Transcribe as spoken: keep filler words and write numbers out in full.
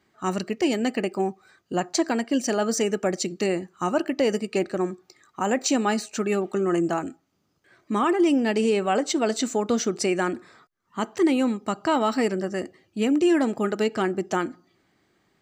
அவர்கிட்ட என்ன கிடைக்கும்? லட்சக்கணக்கில் செலவு செய்து படிச்சுக்கிட்டு அவர்கிட்ட எதுக்கு கேட்கணும்? அலட்சியமாய் ஸ்டுடியோவுக்குள் நுழைந்தான். மாடலிங் நடிகையை வளைச்சு வளைச்சு ஃபோட்டோ ஷூட் செய்தான். அத்தனையும் பக்காவாக இருந்தது. எம்டியிடம் கொண்டு போய் காண்பித்தான்.